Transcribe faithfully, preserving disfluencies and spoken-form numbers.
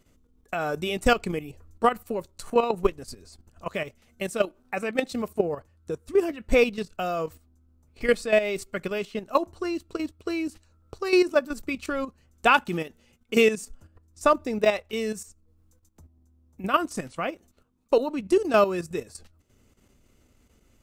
uh, the Intel Committee brought forth twelve witnesses. Okay, and so as I mentioned before, the three hundred pages of hearsay, speculation, oh please, please, please, please let this be true document is something that is nonsense, right? But what we do know is this.